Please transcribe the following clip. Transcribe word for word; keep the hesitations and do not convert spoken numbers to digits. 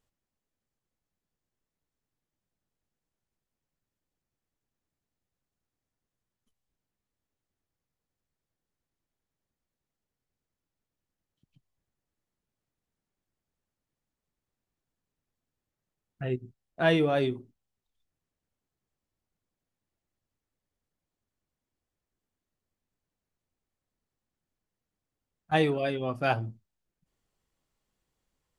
ايوه ايوه ايوه. ايوه ايوه فاهم.